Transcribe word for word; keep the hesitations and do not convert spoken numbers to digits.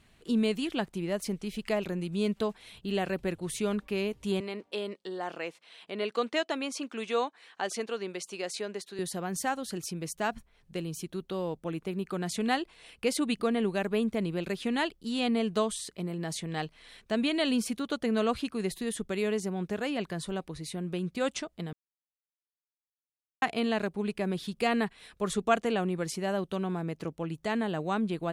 y medir la actividad científica, el rendimiento y la repercusión que tienen en la red. En el conteo también se incluyó al Centro de Investigación de Estudios Avanzados, el CINVESTAB, del Instituto Politécnico Nacional, que se ubicó en el lugar veinte a nivel regional y en el dos en el nacional. También el Instituto Tecnológico y de Estudios Superiores de Monterrey alcanzó la posición veintiocho en en la República Mexicana. Por su parte, la Universidad Autónoma Metropolitana, la U A M, llegó a